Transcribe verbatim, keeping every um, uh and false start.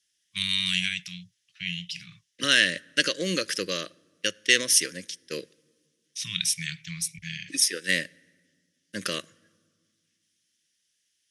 ああ、意外と雰囲気が。はい。なんか音楽とかやってますよね、きっと。そうですね、やってますね。ですよね。なんか